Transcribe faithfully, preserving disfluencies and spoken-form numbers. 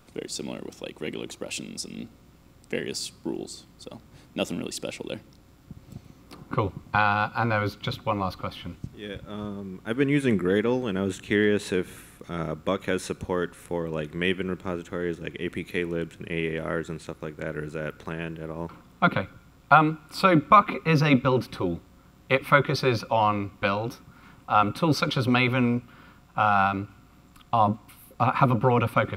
very similar with like regular expressions and various rules. So nothing really special there. Cool. Uh, and there was just one last question. Yeah, um, I've been using Gradle, and I was curious if uh, Buck has support for like Maven repositories like A P K libs and A A Rs and stuff like that, or is that planned at all? Okay. Um, so Buck is a build tool. It focuses on build. Um, tools such as Maven um, are, uh, have a broader focus.